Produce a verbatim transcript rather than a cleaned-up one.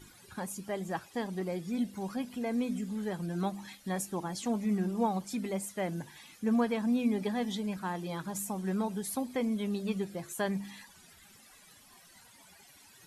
principales artères de la ville pour réclamer du gouvernement l'instauration d'une loi anti-blasphème. Le mois dernier, une grève générale et un rassemblement de centaines de milliers de personnes